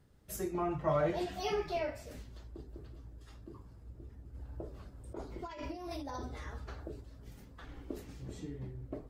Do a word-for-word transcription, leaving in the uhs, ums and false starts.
Sigmund Freud. And favorite character. Who I really love now.